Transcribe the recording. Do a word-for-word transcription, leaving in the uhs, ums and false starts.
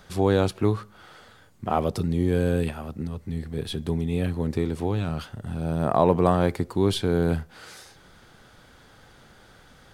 voorjaarsploeg. Maar wat er nu, uh, ja, wat, wat nu gebeurt, ze domineren gewoon het hele voorjaar. Uh, alle belangrijke koersen